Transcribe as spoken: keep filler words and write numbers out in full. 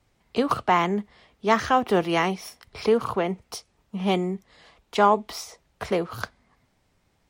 Uwchben, iachawdwriaeth, clywch wynt, nghyn, jobs, clywch.